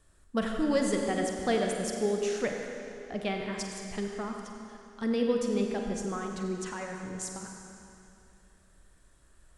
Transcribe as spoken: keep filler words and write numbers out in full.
"But who is it that has played us this bold trick?" again asked Pencroft, unable to make up his mind to retire from the spot.